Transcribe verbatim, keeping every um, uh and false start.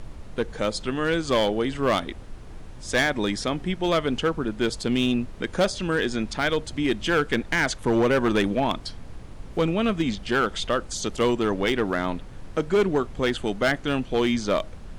The customer is always right. Sadly, some people have interpreted this to mean the customer is entitled to be a jerk and ask for whatever they want. When one of these jerks starts to throw their weight around, a good workplace will back their employees up,